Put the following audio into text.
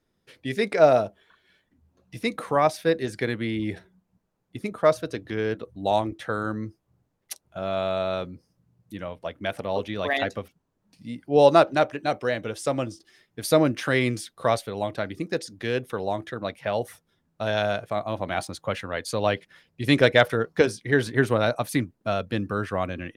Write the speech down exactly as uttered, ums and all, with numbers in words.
Do you think, uh do you think CrossFit is gonna be you think CrossFit's a good long-term, um, you know, like, A methodology, like, brand. type of y well, not not not brand, but if someone's if someone trains CrossFit a long time, do you think that's good for long-term, like, health? Uh, if I I don't know if I'm asking this question right. So, like, do you think, like, after 'cause here's here's what I I've seen, uh, Ben Bergeron in a